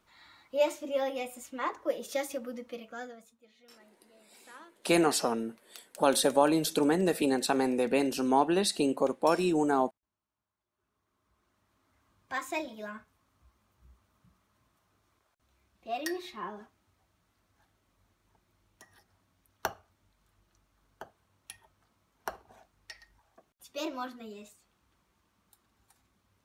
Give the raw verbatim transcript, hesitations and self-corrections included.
Я сварила яйца-смятку, и сейчас я буду перекладывать содержимое яйца. Què no són? Qualsevol instrument de finançament de béns mobles que incorpori una... Посолила. Перемешала. Теперь можно есть.